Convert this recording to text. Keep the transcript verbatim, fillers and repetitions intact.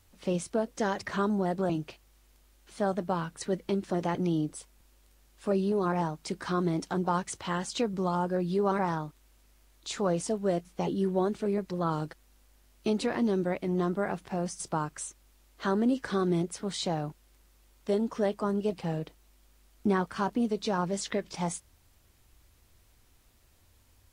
Facebook dot com web link. Fill the box with info that needs. For U R L to comment on box past your blog or U R L. Choice a width that you want for your blog. Enter a number in number of posts box. How many comments will show. Then click on Get Code. Now copy the JavaScript test.